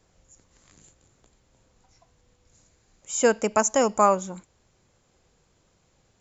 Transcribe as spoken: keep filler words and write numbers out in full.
все ты поставил паузу